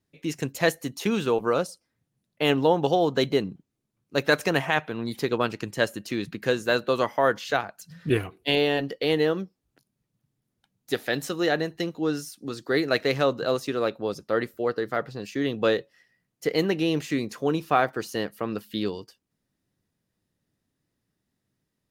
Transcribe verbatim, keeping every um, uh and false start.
these contested twos over us. And lo and behold, they didn't. Like, that's going to happen when you take a bunch of contested twos because that, those are hard shots. Yeah. And A and M defensively, I didn't think was was great. Like, they held L S U to, like, what was it, thirty-four, thirty-five percent shooting. But to end the game shooting twenty-five percent from the field,